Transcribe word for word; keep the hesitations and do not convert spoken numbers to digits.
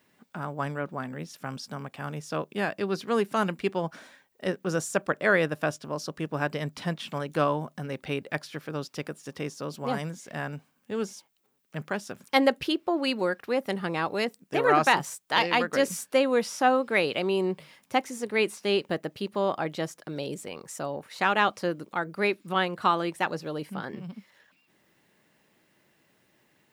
uh, Wine Road Wineries from Sonoma County. So, yeah, it was really fun. And people, it was a separate area of the festival, so people had to intentionally go, and they paid extra for those tickets to taste those wines. Yeah. And it was impressive. And the people we worked with and hung out with, they, they were, were awesome. the best. They I, I just, they were so great. I mean, Texas is a great state, but the people are just amazing. So shout out to our Grapevine colleagues. That was really fun. Mm-hmm.